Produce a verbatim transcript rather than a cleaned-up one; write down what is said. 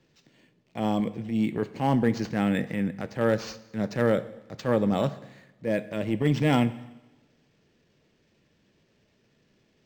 Um, the Rav Palm brings this down in, in Ataras, in Atara, Atara Lamelech, that uh, he brings down